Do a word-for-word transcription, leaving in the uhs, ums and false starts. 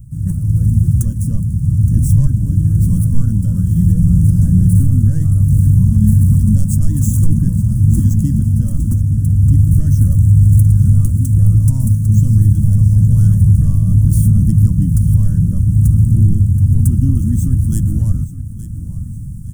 But um, it's hardwood, so it's burning better. It's doing great. That's how you stoke it. You just keep it, uh, keep the pressure up. Now he's got it off for some reason. I don't know why. Uh, just, I think he'll be firing it up. What we'll, what we'll do is recirculate the water.